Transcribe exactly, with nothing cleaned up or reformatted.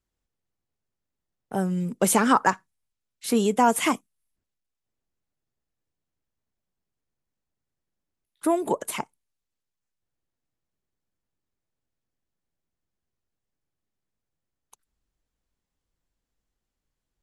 嗯，我想好了，是一道菜，中国菜。